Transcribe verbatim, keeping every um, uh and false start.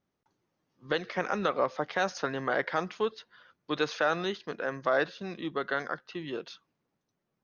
Wenn kein anderer Verkehrsteilnehmer erkannt wird, wird das Fernlicht mit einem weiteren Übergang aktiviert.